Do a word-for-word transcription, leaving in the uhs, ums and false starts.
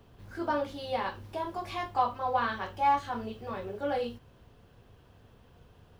คือบางทีอ่ะแก้มก็แค่ก๊อปมาวางค่ะแก้คำนิดหน่อยมันก็เลย